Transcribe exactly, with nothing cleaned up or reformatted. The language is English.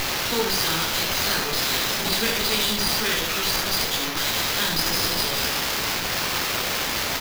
Polestar excels, and his reputation spread across the city and the city.